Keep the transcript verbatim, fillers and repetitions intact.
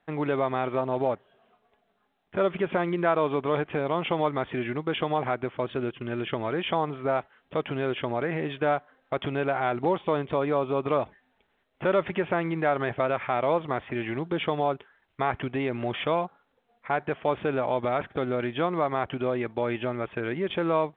انگوله و مرزن آباد. ترافیک سنگین در آزادراه تهران شمال مسیر جنوب به شمال حد فاصل تونل شماره شانزده تا تونل شماره هجده و تونل البرز تا انتهای آزادراه. ترافیک سنگین در محور هراز مسیر جنوب به شمال محدوده مشا حد فاصل آب اسک تا لاریجان و محدوده‌های بایجان و سرایی چلاو